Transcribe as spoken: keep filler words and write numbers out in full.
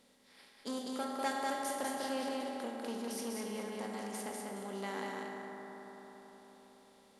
Y con tanto extranjero, creo que ellos sí debían de analizarse como la